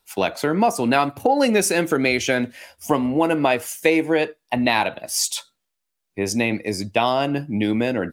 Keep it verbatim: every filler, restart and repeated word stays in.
flexor muscle. Now, I'm pulling this information from one of my favorite anatomists. His name is Don Newman, or